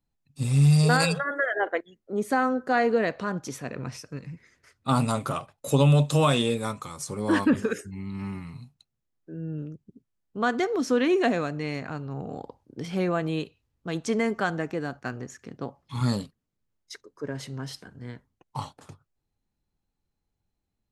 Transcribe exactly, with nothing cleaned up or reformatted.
えなん、なんえ。ならなんかに、に、さんかいぐらいパンチされましたね。あ、なんか、子供とはいえ、なんか、それは、うーん。うん。まあでもそれ以外はね、あの、平和に、まあいちねんかんだけだったんですけど、はい。しく暮らしましたね。あ、